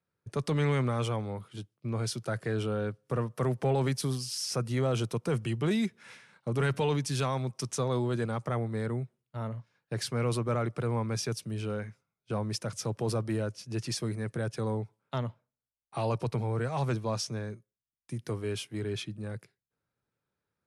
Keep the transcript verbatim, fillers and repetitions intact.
Toto milujem na žalmoch, že mnohé sú také, že prv, prvú polovicu sa díva, že toto je v Biblii a v druhej polovici žalmu to celé uvedie na pravú mieru. Áno. Jak sme rozoberali pred dvoma mesiacmi, že žalmista chcel pozabíjať deti svojich nepriateľov. Áno. Ale potom hovorí, ale veď vlastne ty to vieš vyriešiť nejak.